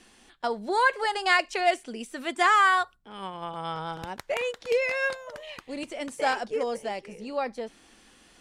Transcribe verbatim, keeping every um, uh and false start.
Award-winning actress Lisa Vidal. Aw, thank you. We need to insert thank applause you, there because you. you are just